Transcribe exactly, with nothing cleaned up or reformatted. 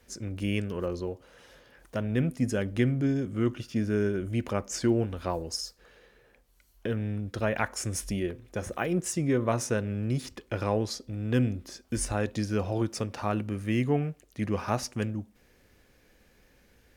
im Gehen oder so, dann nimmt dieser Gimbal wirklich diese Vibration raus. Im Drei-Achsen-Stil. Das Einzige, was er nicht rausnimmt, ist halt diese horizontale Bewegung, die du hast, wenn du